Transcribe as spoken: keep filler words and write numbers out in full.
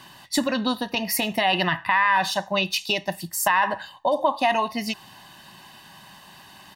se o produto tem que ser entregue na caixa, com etiqueta fixada ou qualquer outra exigência.